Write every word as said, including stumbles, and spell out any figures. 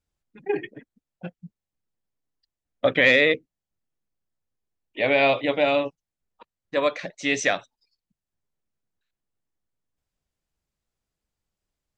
OK，要不要要不要要不要看揭晓？